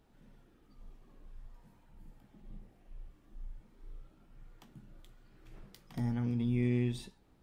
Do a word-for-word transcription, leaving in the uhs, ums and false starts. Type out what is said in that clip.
And I'm going to use